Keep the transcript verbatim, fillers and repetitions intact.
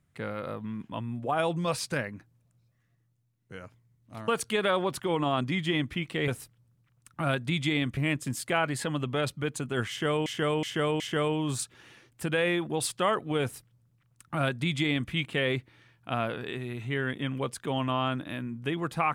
uh, um, a wild Mustang. Yeah. All right. Let's get uh, what's going on. D J and P K with uh, D J and Pants and Scotty, some of the best bits of their show, show, show, shows. Today, we'll start with uh, D J and P K uh, here in What's Going On, and they were talking